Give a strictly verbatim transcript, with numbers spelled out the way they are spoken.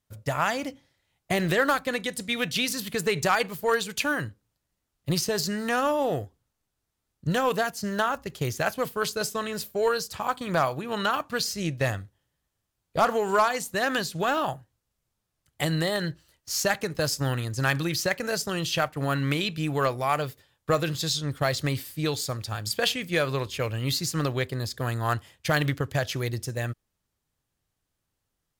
died, and they're not going to get to be with Jesus because they died before his return. And he says, no, no, that's not the case. That's what First Thessalonians four is talking about. We will not precede them. God will rise them as well. And then Second Thessalonians, and I believe Second Thessalonians chapter one may be where a lot of brothers and sisters in Christ may feel sometimes, especially if you have little children. You see some of the wickedness going on, trying to be perpetuated to them.